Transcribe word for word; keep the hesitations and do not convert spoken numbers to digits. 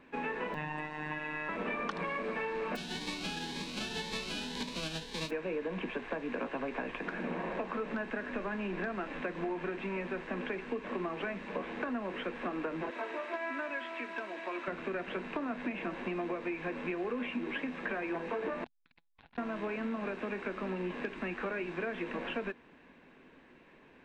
Jedynki przedstawi Dorota Wojtalczyk. Okrutne traktowanie i dramat. Tak było w rodzinie zastępczej w Pucku. Małżeństwo stanęło przed sądem. Nareszcie w domu Polka, która przez ponad miesiąc nie mogła wyjechać z Białorusi, już jest w kraju. Na wojenną retorykę komunistycznej Korei w razie potrzeby